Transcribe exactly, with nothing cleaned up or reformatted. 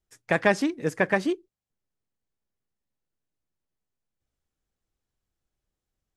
¿Kakashi? ¿Es Kakashi?